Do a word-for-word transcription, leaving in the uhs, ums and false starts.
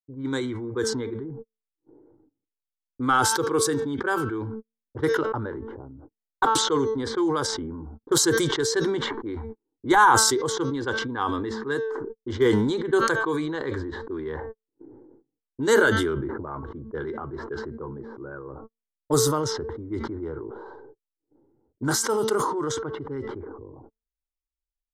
Vidíme ji vůbec někdy? Má stoprocentní pravdu, řekl Američan. Absolutně souhlasím. Co se týče sedmičky, já si osobně začínám myslet, že nikdo takový neexistuje. Neradil bych vám, příteli, abyste si to myslel. Ozval se přívětivě Rus. Nastalo trochu rozpačité ticho.